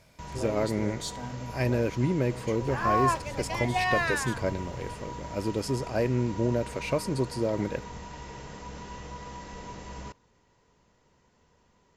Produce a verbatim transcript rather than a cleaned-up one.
sagen, eine Remake-Folge heißt, es kommt stattdessen keine neue Folge. Also das ist einen Monat verschossen sozusagen mit